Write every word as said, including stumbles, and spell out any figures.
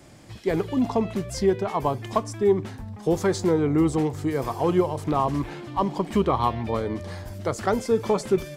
die eine unkomplizierte, aber trotzdem professionelle Lösung für ihre Audioaufnahmen am Computer haben wollen. Das Ganze kostet